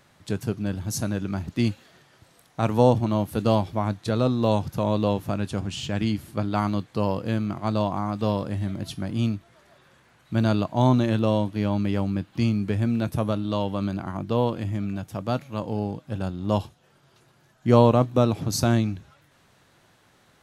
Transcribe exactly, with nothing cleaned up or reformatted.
حجة ابن الحسن المهدي ارواحنا فداه و عجل الله تعالی فرجه الشریف و لعن الدائم على اعدائهم اجمعین من الآن الى قیام یوم الدین بهم نتولا و من اعدائهم نتبرأ الى الله. یا رب الحسین